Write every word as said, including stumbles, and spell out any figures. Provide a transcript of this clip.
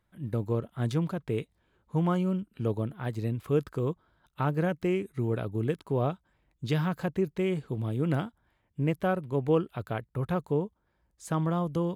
ᱰᱚᱜᱚᱨ ᱟᱸᱡᱚᱢ ᱠᱟᱛᱮ ᱦᱩᱢᱟᱭᱩᱱ ᱞᱚᱜᱚᱱ ᱟᱡᱨᱮᱱ ᱯᱷᱟᱹᱫᱽ ᱠᱚ ᱟᱜᱽᱨᱟ ᱛᱮᱭ ᱨᱩᱣᱟᱹᱲ ᱟᱹᱜᱩ ᱞᱮᱫ ᱠᱚᱣᱟ, ᱡᱟᱦᱟᱸ ᱠᱷᱟᱹᱛᱤᱨ ᱛᱮ ᱦᱩᱢᱟᱭᱩᱱᱟᱜ ᱱᱮᱛᱟᱨ ᱜᱚᱵᱚᱞ ᱟᱠᱟᱫ ᱴᱚᱴᱷᱟ ᱠᱚ ᱥᱟᱸᱵᱽᱲᱟᱣ ᱫᱚ